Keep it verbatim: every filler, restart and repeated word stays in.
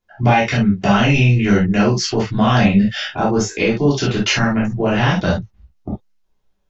By combining your notes with mine, I was able to determine what happened.